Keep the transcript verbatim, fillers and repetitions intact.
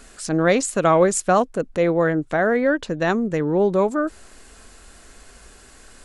and race that always felt that they were inferior to them they ruled over?